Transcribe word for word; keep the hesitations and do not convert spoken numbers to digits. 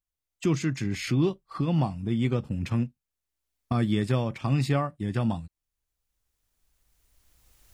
就是指蛇和蟒的一个统称啊，也叫长仙儿，也叫蟒。